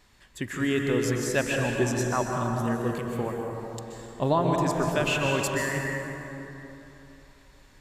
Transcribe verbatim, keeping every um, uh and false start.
to create those exceptional business outcomes they're looking for. Along with his professional experience,